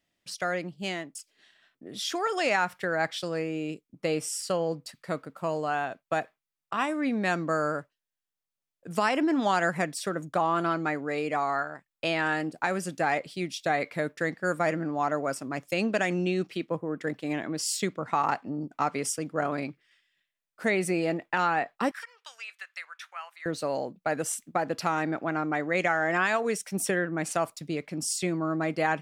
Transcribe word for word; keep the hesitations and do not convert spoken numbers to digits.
starting hint. Shortly after, actually, they sold to Coca-Cola, but I remember vitamin water had sort of gone on my radar, and I was a diet, huge Diet Coke drinker. Vitamin water wasn't my thing, but I knew people who were drinking it. It was super hot and obviously growing crazy. And uh, I couldn't believe that they were twelve years old by this by the time it went on my radar. And I always considered myself to be a consumer. My dad